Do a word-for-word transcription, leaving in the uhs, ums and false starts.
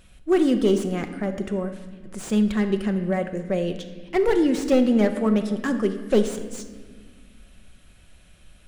"What are you gazing at?" cried the dwarf, at the same time becoming red with rage. "And what are you standing there for, making ugly faces?"